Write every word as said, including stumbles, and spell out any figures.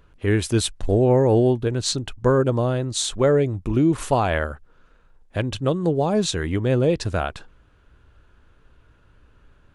Here's this poor old innocent bird o' mine swearing blue fire, and none the wiser, you may lay to that.